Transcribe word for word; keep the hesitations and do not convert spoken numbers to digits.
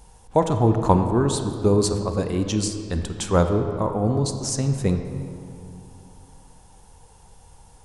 For to hold converse with those of other ages and to travel are almost the same thing.